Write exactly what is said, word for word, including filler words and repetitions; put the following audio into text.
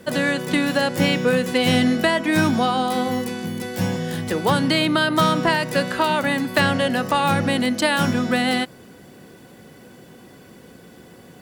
Through the paper-thin bedroom wall, till one day my mom packed the car and found an apartment in town to rent.